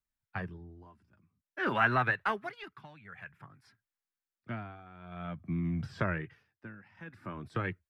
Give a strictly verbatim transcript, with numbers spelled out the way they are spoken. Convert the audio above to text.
I love them. Oh, I love it. Oh, what do you call your headphones? Uh, mm, sorry, they're headphones. So I